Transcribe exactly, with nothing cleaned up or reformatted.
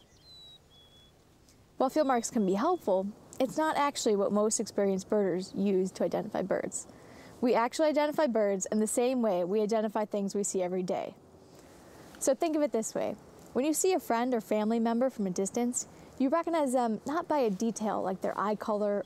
While field marks can be helpful, it's not actually what most experienced birders use to identify birds. We actually identify birds in the same way we identify things we see every day. So think of it this way. When you see a friend or family member from a distance, you recognize them not by a detail like their eye color